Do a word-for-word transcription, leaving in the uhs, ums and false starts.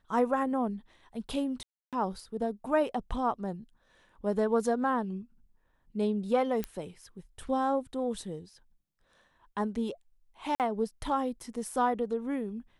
I ran on and came to a house with a great apartment, where there was a man named Yellowface with twelve daughters, and the hair was tied to the side of the room